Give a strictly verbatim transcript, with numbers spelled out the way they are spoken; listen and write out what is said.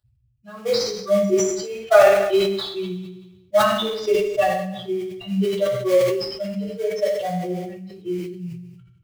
Now this is one is three five eight three one two six seven three and date of birth is twenty-fifth September twenty eighteen.